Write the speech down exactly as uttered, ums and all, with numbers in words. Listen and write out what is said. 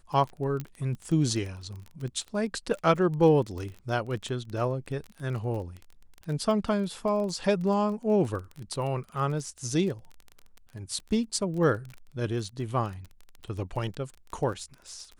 awkward enthusiasm, which likes to utter boldly that which is delicate and holy, and sometimes falls headlong over its own honest zeal, and speaks a word that is divine to the point of coarseness.